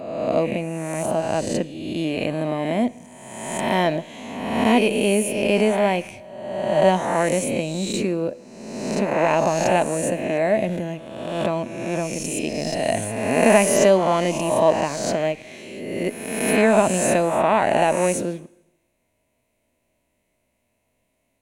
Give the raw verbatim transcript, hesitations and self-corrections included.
opening myself up to be in the moment. Um, it is, it is like the hardest thing to to grab onto that voice of fear and be like, don't, you don't get to speak into this. Because I still want to default back to like, fear got me so far. That voice was